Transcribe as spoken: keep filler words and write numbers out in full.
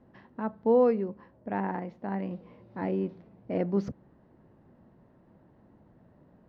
apoio para estarem aí é, buscando